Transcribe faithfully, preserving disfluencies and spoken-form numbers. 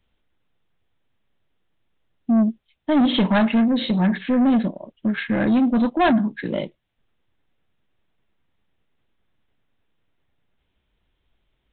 嗯，那你喜欢平时喜欢吃那种就是英国的罐头之类的？